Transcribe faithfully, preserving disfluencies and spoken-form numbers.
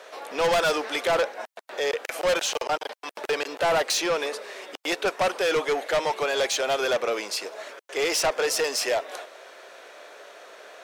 no van a duplicar eh, esfuerzos, van a complementar acciones, y esto es parte de lo que buscamos con el accionar de la provincia, que esa presencia